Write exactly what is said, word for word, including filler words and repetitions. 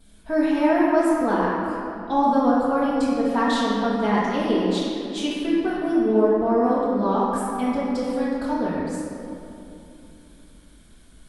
Her hair was black, although according to the fashion of that age, she frequently wore borrowed locks and of different colors.